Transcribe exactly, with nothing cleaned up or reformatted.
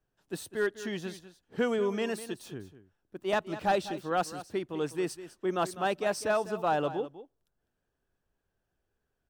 The Spirit chooses who we will minister to. But the application for us as people is this: we must make ourselves available